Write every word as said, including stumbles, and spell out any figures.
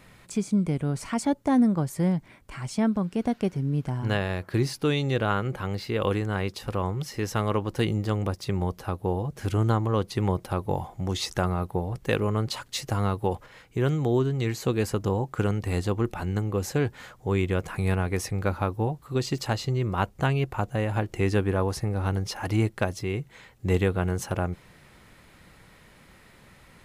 치신 대로 사셨다는 것을 다시 한번 깨닫게 됩니다. 네, 그리스도인이란 당시의 어린아이처럼 세상으로부터 인정받지 못하고 드러남을 얻지 못하고 무시당하고 때로는 착취당하고 이런 모든 일 속에서도 그런 대접을 받는 것을 오히려 당연하게 생각하고 그것이 자신이 마땅히 받아야 할 대접이라고 생각하는 자리에까지 내려가는 사람.